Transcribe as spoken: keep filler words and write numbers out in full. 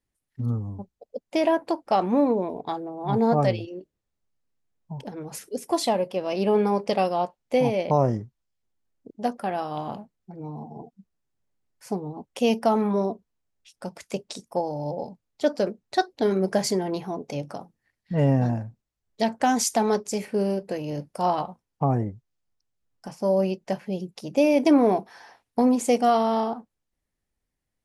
うん。お寺とかも、あの、ああ、のはい。辺り、あ、あの、す少し歩けばいろんなお寺があっあ、て、はい。だから、あの、その景観も比較的こう、ちょっと、ちょっと昔の日本っていうか、えあの、え、若干下町風というか、はい。そういった雰囲気で、でも、お店が